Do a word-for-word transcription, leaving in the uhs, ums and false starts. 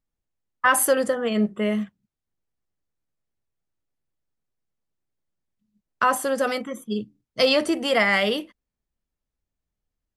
Assolutamente, assolutamente sì. E io ti direi,